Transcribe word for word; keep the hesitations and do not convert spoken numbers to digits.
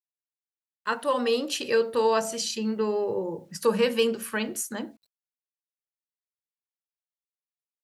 Atualmente eu tô assistindo estou revendo Friends, né.